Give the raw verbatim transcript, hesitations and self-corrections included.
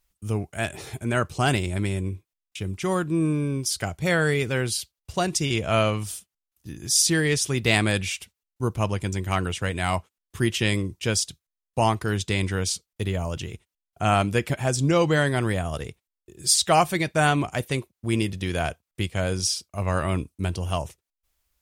the and there are plenty. I mean, Jim Jordan, Scott Perry. There's plenty of seriously damaged Republicans in Congress right now preaching just bonkers, dangerous ideology um, that has no bearing on reality. Scoffing at them, I think we need to do that because of our own mental health.